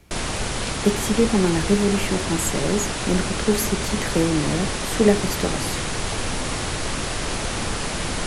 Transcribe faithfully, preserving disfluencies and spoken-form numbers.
Exilé pendant la Révolution française, il retrouve ses titres et honneurs sous la Restauration.